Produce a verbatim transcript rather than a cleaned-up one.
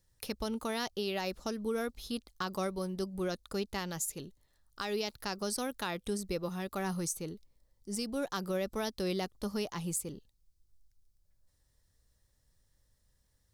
ক্ষেপণ কৰা এই ৰাইফলবোৰৰ ফিট আগৰ বন্দুকবোৰতকৈ টান আছিল আৰু ইয়াত কাগজৰ কাৰ্টুজ ব্যৱহাৰ কৰা হৈছিল যিবোৰ আগৰে পৰা তৈলাক্ত হৈ আহিছিল।